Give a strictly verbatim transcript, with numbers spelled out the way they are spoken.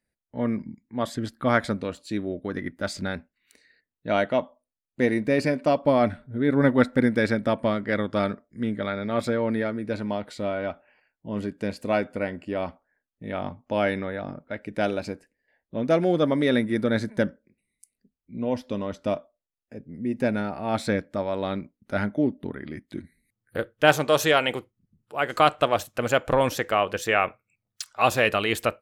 on massiivisesti kahdeksantoista sivua kuitenkin tässä näin. Ja aika perinteiseen tapaan, hyvin RuneQuest perinteiseen tapaan kerrotaan, minkälainen ase on ja mitä se maksaa, ja on sitten strike rank ja, ja paino ja kaikki tällaiset. On täällä muutama mielenkiintoinen sitten nosto noista, että mitä nämä aseet tavallaan tähän kulttuuriin liittyy. Tässä on tosiaan niin kuin aika kattavasti tämmöisiä pronssikautisia aseita listat,